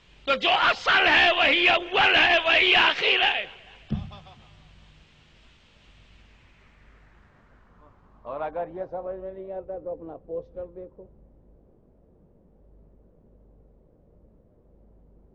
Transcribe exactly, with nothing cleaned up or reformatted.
तो जो असल है वही अव्वल है, वही आखिर है। और अगर ये समझ में नहीं आता तो अपना पोस्टर देखो।